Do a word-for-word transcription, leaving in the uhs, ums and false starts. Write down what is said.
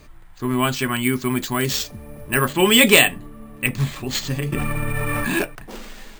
Fool me once, shame on you. Fool me twice, never fool me again. April Fool's Day.